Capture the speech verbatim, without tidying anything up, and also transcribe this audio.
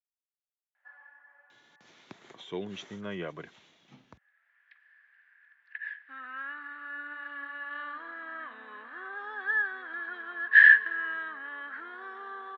Солнечный ноябрь.